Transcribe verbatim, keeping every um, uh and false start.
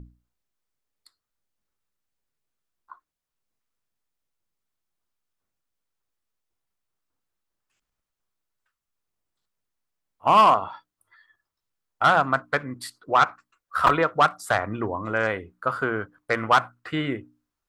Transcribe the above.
อ๋ออ่ามันเป็นวัดเขาเรียกวัดแสนหลวงเลยก็คือเป็นวัดที่